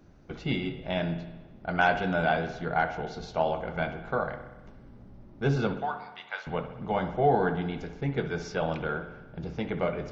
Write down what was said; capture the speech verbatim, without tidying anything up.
T and imagine that that is your actual systolic event occurring. This is important because what going forward you need to think of this cylinder and to think about its